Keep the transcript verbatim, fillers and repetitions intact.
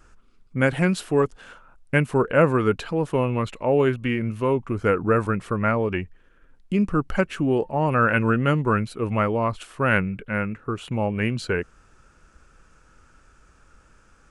and that henceforth and forever the telephone must always be invoked with that reverent formality, in perpetual honor and remembrance of my lost friend and her small namesake.